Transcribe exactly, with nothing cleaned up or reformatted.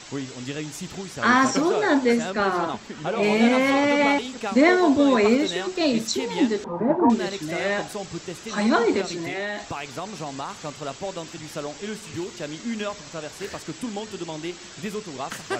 Oui, on dirait une citrouille, ça. Ah,そうなんですか。えー、でももう飲酒券いちねんで取れるんですね。早いですね。Par exemple, Jean-Marc, entre la porte d'entrée du salon et le studio, tu as mis une heure pour traverser parce que tout le monde te demandait des autographes.